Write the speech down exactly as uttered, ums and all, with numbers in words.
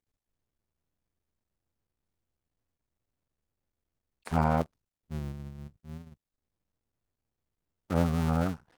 ครับ อืม อะฮะ